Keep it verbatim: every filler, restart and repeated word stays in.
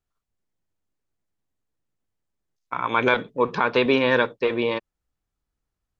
हाँ मतलब उठाते भी हैं रखते भी हैं।